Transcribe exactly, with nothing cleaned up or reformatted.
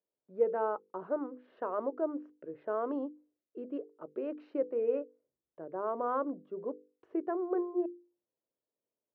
यदा अहं शामुकं स्पृशामि इति अपेक्ष्यते तदा मां जुगुप्सितं मन्ये।